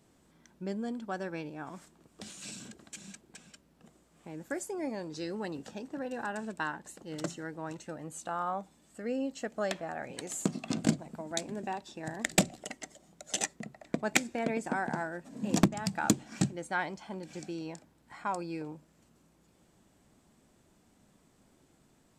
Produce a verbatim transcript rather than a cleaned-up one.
Midland Weather Radio. Okay, the first thing you're going to do when you take the radio out of the box is you're going to install three triple A batteries that go right in the back here. What these batteries are are a backup. It is not intended to be how you